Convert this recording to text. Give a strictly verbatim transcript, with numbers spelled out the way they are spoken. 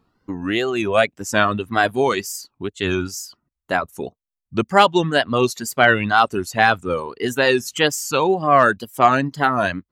really like the sound of my voice, which is doubtful. The problem that most aspiring authors have, though, is that it's just so hard to find time